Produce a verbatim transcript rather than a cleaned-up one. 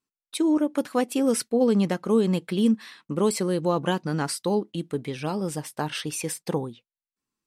Тюра подхватила с пола недокроенный клин, бросила его обратно на стол и побежала за старшей сестрой.